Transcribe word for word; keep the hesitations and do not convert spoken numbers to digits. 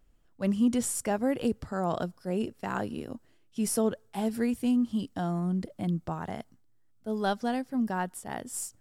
When he discovered a pearl of great value, he sold everything he owned and bought it. The love letter from God says,